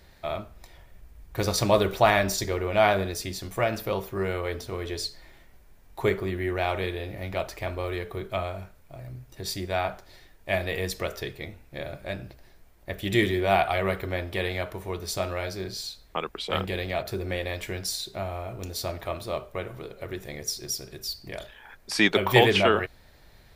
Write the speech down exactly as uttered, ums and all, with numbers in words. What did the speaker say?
because uh, of some other plans to go to an island and see some friends fell through, and so we just quickly rerouted and, and got to Cambodia uh, um, to see that, and it is breathtaking. Yeah, and if you do do that, I recommend getting up before the sun rises. one hundred percent. And getting out to the main entrance uh, when the sun comes up right over everything. It's it's it's yeah. See the culture.